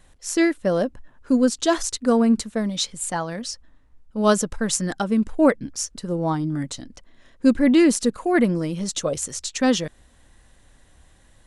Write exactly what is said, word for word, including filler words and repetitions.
Sir Philip, who was just going to furnish his cellars, was a person of importance to the wine merchant, who produced accordingly his choicest treasure.